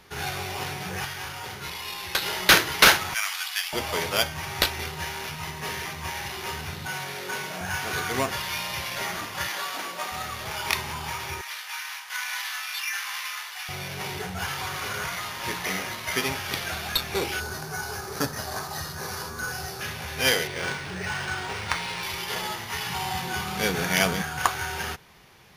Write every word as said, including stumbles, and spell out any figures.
Good for you, that. That's a good one. Fitting. There we go. There's the housing.